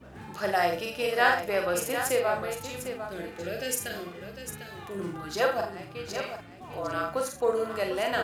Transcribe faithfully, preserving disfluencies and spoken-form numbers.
भलायकी केंद्रात वेवस्थीत सेवा मेळची धडपडत आसता हांव, पूण म्हजे भलायकेचेर कोणाकूच पडून गेल्लें ना.